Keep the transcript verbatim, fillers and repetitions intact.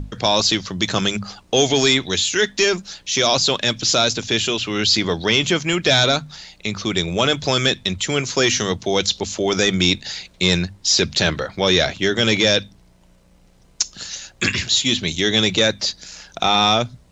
policy from becoming overly restrictive. She also emphasized officials will receive a range of new data, including one employment and two inflation reports before they meet in September. Well, yeah, you're going to get, excuse me, you're going to get uh,